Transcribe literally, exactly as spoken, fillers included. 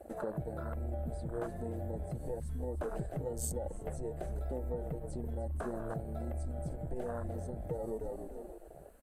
Когда небо звездные на тебя смотрят глаза, те, кто в этой темноте, найдите тебя на задорогу.